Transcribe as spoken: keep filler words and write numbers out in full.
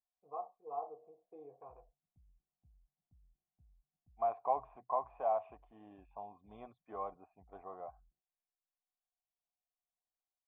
vacilado, assim, feio, cara. Mas qual que, qual que você acha que são os menos piores, assim, pra jogar?